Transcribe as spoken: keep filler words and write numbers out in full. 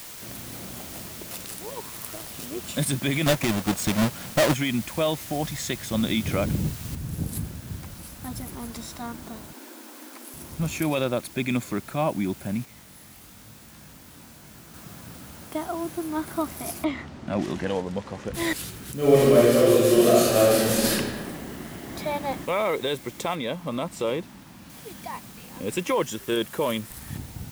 It's a big one, that gave a good signal. That was reading twelve forty-six on the E-track. I don't understand that. I'm not sure whether that's big enough for a cartwheel, Penny. Get all the muck off it. I will get all the muck off it. No wonder why it's on that side. Turn it. Oh, there's Britannia on that side. Britannia. It's a George the Third coin.